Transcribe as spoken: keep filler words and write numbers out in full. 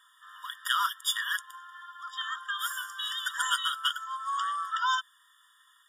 my God, Chad.